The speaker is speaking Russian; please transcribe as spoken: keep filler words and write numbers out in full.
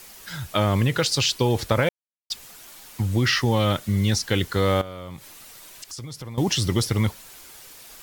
Мне кажется, что вторая вышла несколько, с одной стороны, лучше, с другой стороны,